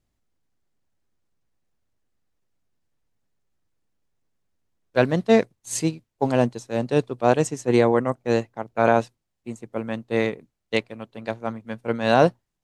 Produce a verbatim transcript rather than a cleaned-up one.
Realmente sí, con el antecedente de tu padre sí sería bueno que descartaras principalmente de que no tengas la misma enfermedad